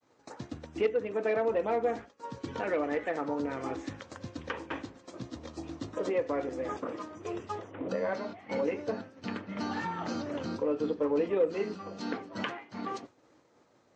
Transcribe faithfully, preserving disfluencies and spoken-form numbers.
ciento cincuenta gramos de masa, una rebanadita de jamón nada más. Así de fácil, vean. Le agarro la bolita con nuestro super bolillo dos mil.